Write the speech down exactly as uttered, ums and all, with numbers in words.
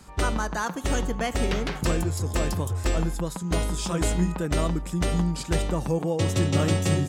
Mama, darf ich heute betteln? Weil es doch einfach, alles was du machst ist scheiß Weed. Dein Name klingt wie ein schlechter Horror aus den neunziger.